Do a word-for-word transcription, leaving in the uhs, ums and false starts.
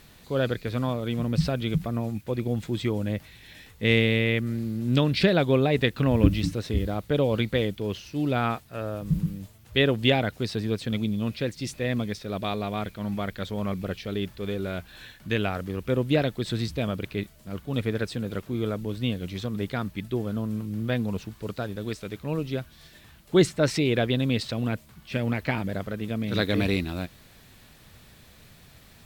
perché sennò arrivano messaggi che fanno un po' di confusione. Eh, non c'è la Goal Line Technology stasera, però ripeto, sulla um, per ovviare a questa situazione, quindi non c'è il sistema che se la palla varca o non varca suona al braccialetto del, dell'arbitro. Per ovviare a questo sistema, perché alcune federazioni, tra cui quella bosniaca, ci sono dei campi dove non vengono supportati da questa tecnologia, questa sera viene messa una, cioè una camera praticamente. La camerina, dai.